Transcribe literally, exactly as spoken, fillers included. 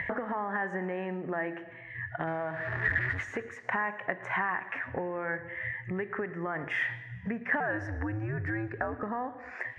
Alcohol has a name like uh, six-pack attack or liquid lunch. Because when you drink alcohol,